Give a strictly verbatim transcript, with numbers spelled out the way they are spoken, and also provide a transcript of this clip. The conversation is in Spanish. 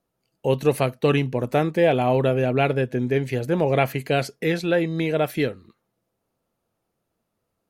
Otro factor importante a la hora de hablar de tendencias demográficas es la inmigración.